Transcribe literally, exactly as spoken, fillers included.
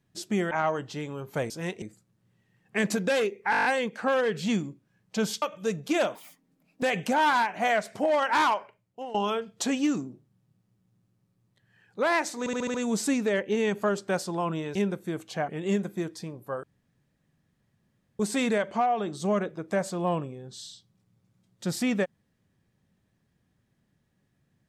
Spirit our genuine faith. And today, I encourage you to stop the gift that God has poured out on to you. Lastly, we will see there in First Thessalonians in the fifth chapter and in the fifteenth verse, we'll see that Paul exhorted the Thessalonians to see that